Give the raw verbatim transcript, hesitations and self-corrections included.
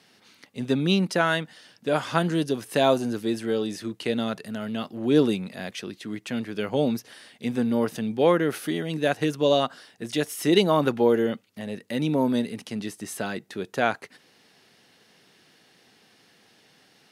In the meantime, there are hundreds of thousands of Israelis who cannot and are not willing, actually, to return to their homes in the northern border, fearing that Hezbollah is just sitting on the border and at any moment it can just decide to attack.